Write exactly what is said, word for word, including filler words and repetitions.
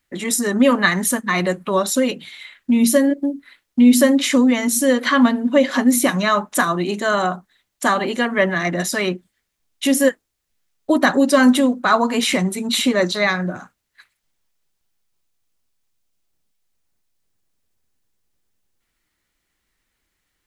就是没有男生来的多，所以女生女生球员是他们会很想要找的一个找的一个人来的，所以就是误打误撞就把我给选进去了这样的。